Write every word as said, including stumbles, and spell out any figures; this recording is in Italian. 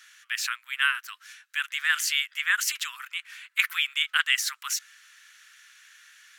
sanguinato per diversi, diversi giorni e quindi adesso passiamo.